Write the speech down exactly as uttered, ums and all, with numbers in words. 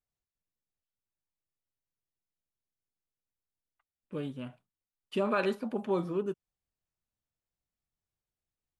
Pois é. Tinha uma Valesca Popozuda.